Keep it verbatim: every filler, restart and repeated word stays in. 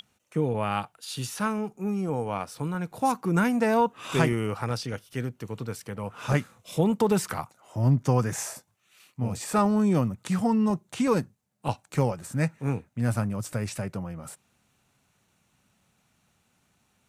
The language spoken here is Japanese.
今日は資産運用はそんなに怖くないんだよっていう話が聞けるってことですけど、はい、本当ですか？本当です。もう資産運用の基本の木をあ今日はですね、うん、皆さんにお伝えしたいと思います。